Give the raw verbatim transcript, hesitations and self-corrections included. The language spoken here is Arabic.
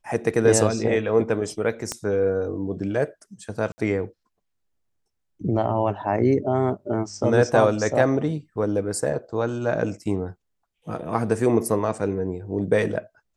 حتة كده يا سؤال ايه، لو ساتر. انت مش مركز في موديلات مش هتعرف تجاوب. لا هو الحقيقة آه، السؤال ده سوناتا صعب ولا الصراحة. كامري ولا باسات ولا التيما؟ واحدة فيهم متصنعة في ألمانيا والباقي لا.